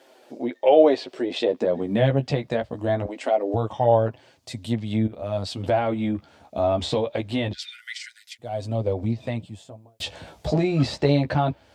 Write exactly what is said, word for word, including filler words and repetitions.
We always appreciate that. We never take that for granted. We try to work hard to give you uh, some value. Um, so again, just want to make sure that you guys know that we thank you so much. Please stay in contact.